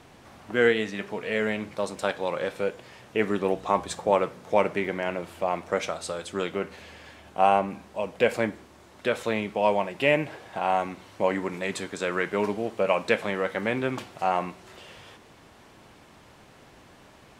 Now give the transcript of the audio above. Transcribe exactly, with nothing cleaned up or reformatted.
Very easy to put air in, doesn't take a lot of effort. Every little pump is quite a quite a big amount of um, pressure, so it's really good. Um, I'll definitely definitely buy one again. Um, well, you wouldn't need to because they're rebuildable, but I'd definitely recommend them. Um,